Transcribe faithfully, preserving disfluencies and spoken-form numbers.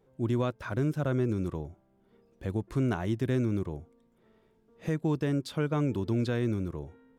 우리와 다른 사람의 눈으로, 배고픈 아이들의 눈으로, 해고된 철강 노동자의 눈으로,